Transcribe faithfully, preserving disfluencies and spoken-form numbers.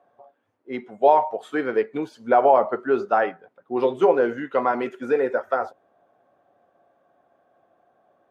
et pouvoir poursuivre avec nous si vous voulez avoir un peu plus d'aide. Aujourd'hui, on a vu comment maîtriser l'interface.